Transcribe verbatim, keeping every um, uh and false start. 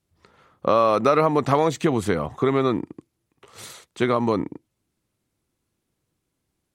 어, 나를 한번 당황시켜 보세요. 그러면은 제가 한번